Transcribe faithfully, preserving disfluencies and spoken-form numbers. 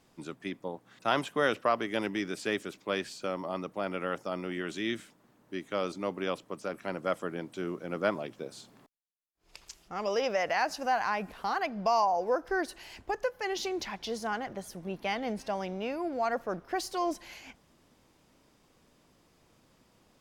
of people. Times Square is probably going to be the safest place um, on the planet Earth on New Year's Eve because nobody else puts that kind of effort into an event like this. I believe it. As for that iconic ball, workers put the finishing touches on it this weekend, installing new Waterford crystals